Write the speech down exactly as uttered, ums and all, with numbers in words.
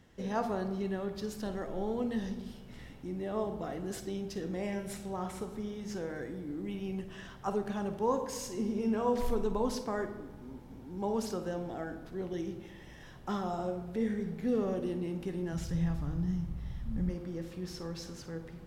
Heaven, you know, just on our own, you know, by listening to man's philosophies or reading other kind of books, you know, for the most part, most of them aren't really uh, very good in, in getting us to heaven. There may be a few sources where people